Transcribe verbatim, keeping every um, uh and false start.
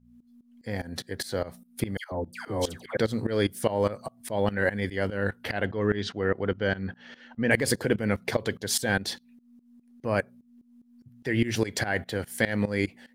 and it's a female duo. It doesn't really fall fall under any of the other categories where it would have been. I mean, I guess it could have been of Celtic descent, but they're usually tied to family